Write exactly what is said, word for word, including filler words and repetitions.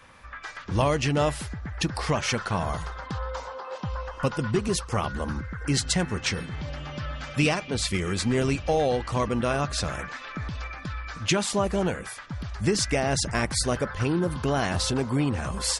large enough to crush a car. But the biggest problem is temperature. The atmosphere is nearly all carbon dioxide. Just like on Earth, this gas acts like a pane of glass in a greenhouse.